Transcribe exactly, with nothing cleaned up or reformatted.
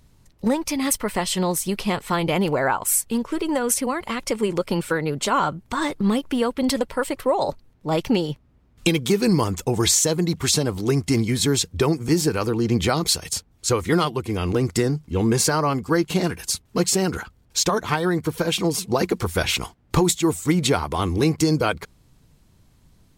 LinkedIn has professionals you can't find anywhere else, including those who aren't actively looking for a new job, but might be open to the perfect role, like me. In a given month, over seventy percent of LinkedIn users don't visit other leading job sites. So if you're not looking on LinkedIn, you'll miss out on great candidates, like Sandra. Start hiring professionals like a professional. Post your free job on linkedin dot com.